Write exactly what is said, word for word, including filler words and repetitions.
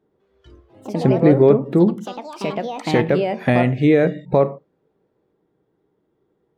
Simply, Simply go, go to setup, setup, and, setup here. and here for